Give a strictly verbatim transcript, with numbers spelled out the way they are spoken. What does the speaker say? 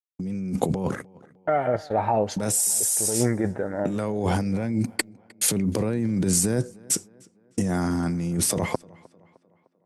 مين كبار. آه الصراحة أسط- بس أسطوريين جدا. اه لو هنرانك في البرايم بالذات، يعني بصراحة